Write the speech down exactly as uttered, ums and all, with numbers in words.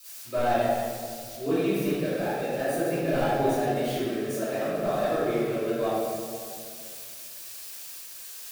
But what do you think of that? That's the thing that I've always had an issue with. It's like, I don't think I'll ever be able to live off